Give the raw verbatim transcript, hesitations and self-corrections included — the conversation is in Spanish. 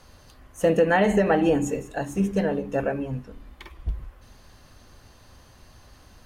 Centenares de malienses asisten al enterramiento.